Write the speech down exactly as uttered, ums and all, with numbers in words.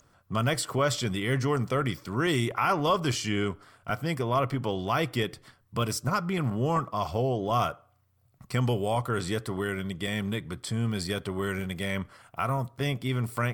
My next question, the Air Jordan thirty-three. I love the shoe. I think a lot of people like it, but it's not being worn a whole lot. Kemba Walker is yet to wear it in the game. Nick Batum is yet to wear it in the game. I don't think even Frank